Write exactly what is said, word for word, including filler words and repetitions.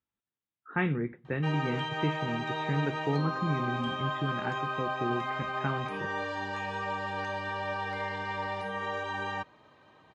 Heinrich then began petitioning to turn the Colma community into an agricultural township.